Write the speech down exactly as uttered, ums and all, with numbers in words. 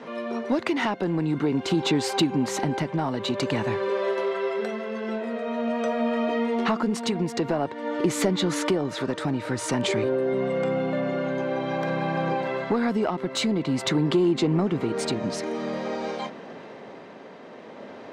What can happen when you bring teachers, students, and technology together? How can students develop essential skills for the twenty-first century? Where are the opportunities to engage and motivate students?